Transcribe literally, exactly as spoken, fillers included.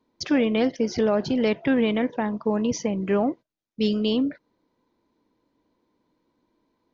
Changes to renal physiology led to renal Fanconi syndrome being named.